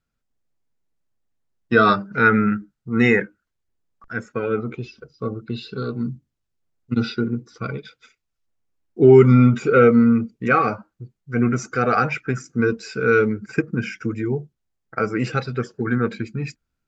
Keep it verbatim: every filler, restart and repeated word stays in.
Ja, ähm, nee, es war wirklich, es war wirklich ähm, eine schöne Zeit. Und ähm, ja, wenn du das gerade ansprichst mit ähm, Fitnessstudio, also ich hatte das Problem natürlich nicht.